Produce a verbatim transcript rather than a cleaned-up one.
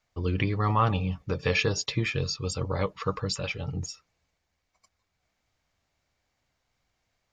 The Ludi Romani, the Vicus Tuscus was a route for processions.